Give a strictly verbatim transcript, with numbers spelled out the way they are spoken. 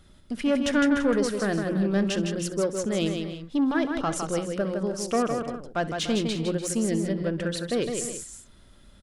If he had turned toward his friend when he mentioned Miss Gwilt's name, he might possibly have been a little startled by the change he would have seen in Midwinter's face.